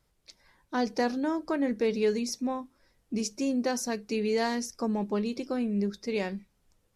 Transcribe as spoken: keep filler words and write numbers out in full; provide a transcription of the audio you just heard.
Alternó con el periodismo distintas actividades como político e industrial.